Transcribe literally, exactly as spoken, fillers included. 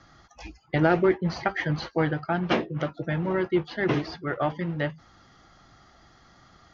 Elaborate instructions for the conduct of the commemorative service were often left.